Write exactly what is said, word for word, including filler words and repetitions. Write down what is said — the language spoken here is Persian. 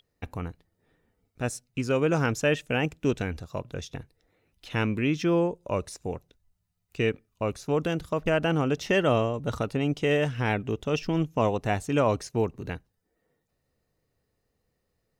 نکنن. پس ایزابل و همسرش فرانک دو تا انتخاب داشتن، کمبریج و آکسفورد، که آکسفورد انتخاب کردن. حالا چرا؟ به خاطر اینکه هر دوتاشون فارغ التحصیل آکسفورد بودن.